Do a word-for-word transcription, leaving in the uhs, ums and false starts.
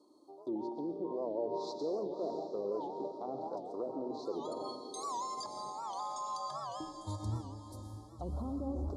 These ancient walls still impress those who pass that threatening citadel. And Congress